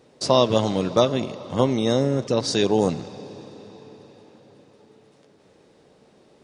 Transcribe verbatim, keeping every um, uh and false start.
أصابهم البغي هم ينتصرون.